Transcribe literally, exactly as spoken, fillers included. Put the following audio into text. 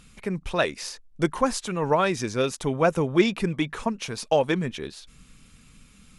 Second place, the question arises as to whether we can be conscious of images.